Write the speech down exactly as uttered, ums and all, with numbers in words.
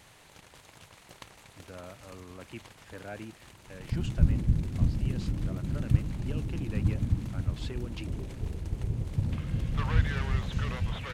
de l'equip Ferrari eh, justament els dies de l'entrenament i el que li deia en el seu enginy.